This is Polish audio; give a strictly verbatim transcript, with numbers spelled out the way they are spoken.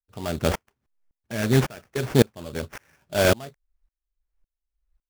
komentarz. Więc tak, pierwszy jest, panowie.